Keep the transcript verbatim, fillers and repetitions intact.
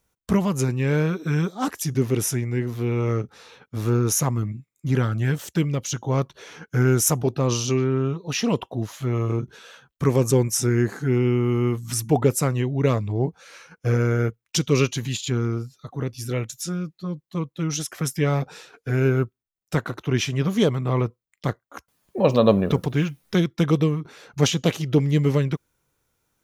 prowadzenie akcji dywersyjnych w w samym Iranie, w tym na przykład sabotaż ośrodków prowadzących wzbogacanie uranu. Czy to rzeczywiście akurat Izraelczycy, to to to już jest kwestia taka, której się nie dowiemy, no ale tak Można to domniemywać. podejrz te tego do właśnie takich domniemywań